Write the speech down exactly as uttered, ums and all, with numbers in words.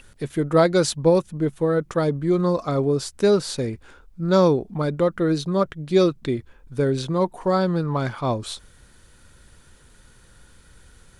If you drag us both before a tribunal, I will still say, 'No, my daughter is not guilty. There is no crime in my house.'"